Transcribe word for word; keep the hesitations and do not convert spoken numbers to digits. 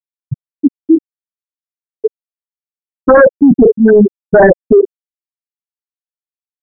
First,